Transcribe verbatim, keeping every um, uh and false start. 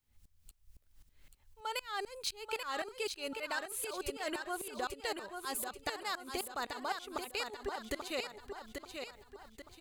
મને આનંદ છે કે આરોગ્ય કેન્દ્રના સૌથી અનુભવી ડોક્ટરો આ સપ્તાહના અંતે પરામર્શ માટે ઉપલબ્ધ છે.